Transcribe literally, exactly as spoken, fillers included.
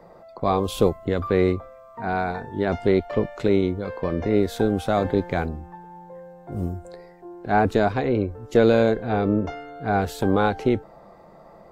ความสุขอย่าไปอ่าอย่าไปคลุกคลีกับคนที่ซึมเศร้าด้วยกันถ้าจะให้เจริญสมาธิ